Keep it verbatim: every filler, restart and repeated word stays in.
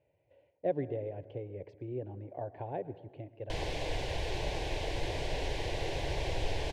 Every day on K E X P and on the archive if you can't get out.